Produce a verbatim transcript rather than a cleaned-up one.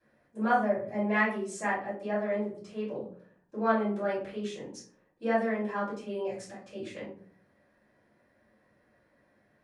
The mother and Maggie sat at the other end of the table, the one in blank patience, the other in palpitating expectation.